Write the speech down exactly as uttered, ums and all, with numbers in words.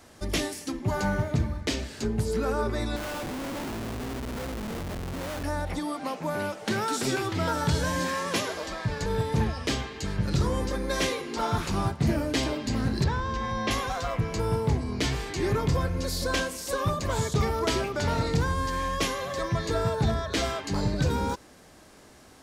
against the world, 'cause love ain't love. Have you in my world, 'cause you're my love. Illuminate my heart, girl, you're my love moon. You're the one that shines so bright, girl, you're my love. You're my love, love, love, my love.